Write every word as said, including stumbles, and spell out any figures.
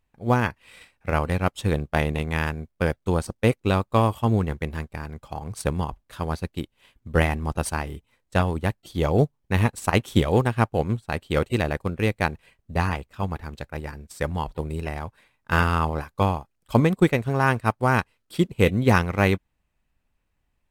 ว่าเราได้รับเชิญไปในงานเปิดตัวสเปคแล้วก็ข้อมูลอย่างเป็นทางการของเสือหมอบ Kawasaki แบรนด์มอเตอร์ไซค์เจ้ายักษ์เขียวนะฮะสายเขียวนะครับผมสายเขียวที่หลายๆคนเรียกกันได้เข้ามาทำจักรยานเสือหมอบตรงนี้แล้วเอาล่ะก็คอมเมนต์คุยกันข้างล่างครับว่าคิดเห็นอย่างไร